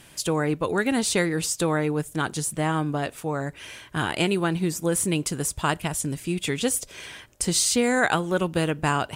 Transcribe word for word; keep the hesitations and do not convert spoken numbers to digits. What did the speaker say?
story, but we're going to share your story with not just them, but for uh, anyone who's listening to this podcast in the future, just to share a little bit about